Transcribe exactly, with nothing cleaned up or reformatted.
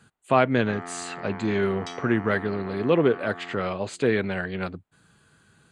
five minutes I do pretty regularly, a little bit extra, I'll stay in there, you know, the